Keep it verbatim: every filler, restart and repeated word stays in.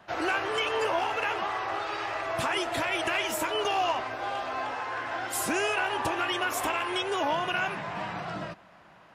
ランニングホームラン、大会だいさん号ツーランとなりました。ランニングホームラン。